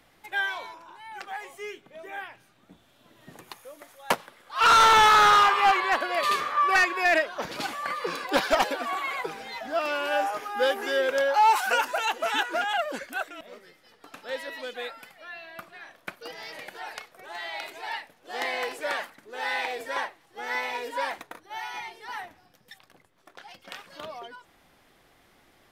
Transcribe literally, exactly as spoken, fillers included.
Yes! Ah! Magnetic! Magnetic! Yes! Magnetic! Laser flip it! Laser! Laser! Laser! Laser!